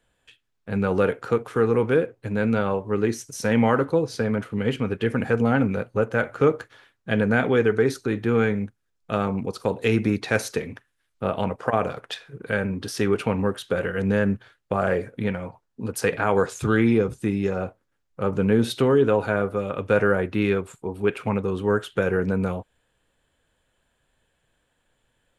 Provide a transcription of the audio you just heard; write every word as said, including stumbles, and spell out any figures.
and they'll let it cook for a little bit, and then they'll release the same article, the same information with a different headline, and that, let that cook. And in that way, they're basically doing um, what's called A B testing uh, on a product and to see which one works better. And then by, you know, let's say hour three of the uh, of the news story, they'll have a, a better idea of, of which one of those works better, and then they'll